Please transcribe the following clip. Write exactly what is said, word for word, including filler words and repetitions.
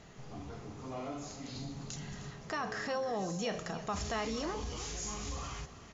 Как hello, детка, повторим.